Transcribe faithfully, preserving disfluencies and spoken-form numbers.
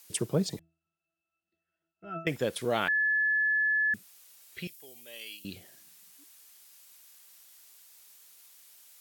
it's replacing it. I think that's right. People may